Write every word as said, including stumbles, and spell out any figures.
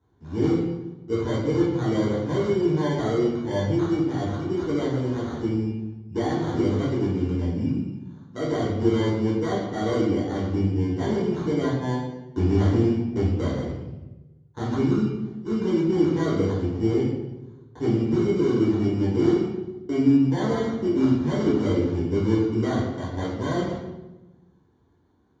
یک، به خاطر تلاش‌های اینها برای کاهش تأثیر سلاح‌های هسته‌ای در سیاست بین‌المللی و در درازمدت برای از بین بردن این سلاح‌ها به زمین افتادند. همچنین این کمیته اظهار داشته که کمیته دولتی نوبل امیدوار است که امکان جایزه به وکالت و حضرت